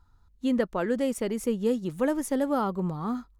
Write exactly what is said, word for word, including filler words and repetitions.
இந்த பழுதை சரிசெய்ய இவ்வளவு செலவு ஆகுமா?